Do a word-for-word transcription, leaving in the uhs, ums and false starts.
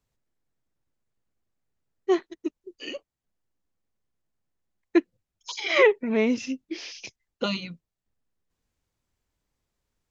ماشي. طيب.